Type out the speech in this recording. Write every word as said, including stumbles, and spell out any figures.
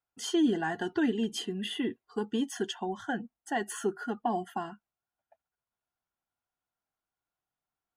期以来的对立情绪和彼此仇恨在此刻爆发。